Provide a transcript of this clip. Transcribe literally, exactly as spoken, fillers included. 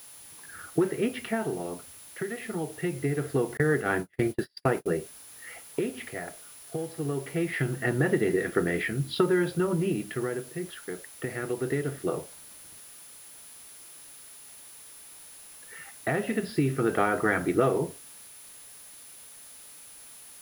With H-Catalog, traditional pig data flow paradigm changes slightly. H cat holds the location and metadata information, so there is no need to write a pig script to handle the data flow. As you can see from the diagram below,